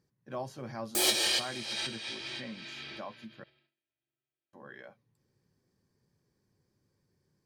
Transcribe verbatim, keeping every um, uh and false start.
It also houses the Society for Critical Exchange, Dalkey Press, Victoria.